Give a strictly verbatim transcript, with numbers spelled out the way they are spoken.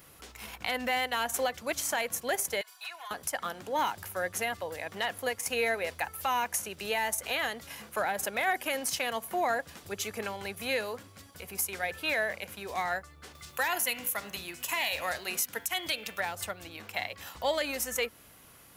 And then uh, select which sites listed you want to unblock. For example, we have Netflix here, we have got Fox, C B S, and for us Americans, Channel four, which you can only view, if you see right here, if you are browsing from the U K, or at least pretending to browse from the U K. Ola uses a